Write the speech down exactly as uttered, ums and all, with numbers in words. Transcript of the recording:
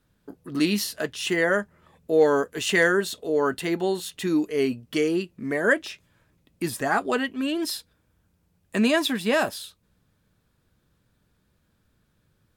lease a chair or chairs or tables to a gay marriage? Is that what it means? And the answer is yes.